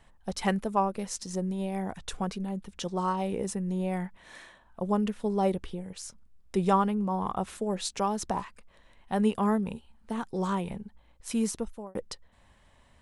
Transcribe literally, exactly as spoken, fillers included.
A tenth of August is in the air, a twenty-ninth of July is in the air. A wonderful light appears. The yawning maw of force draws back, and the army, that lion, sees before it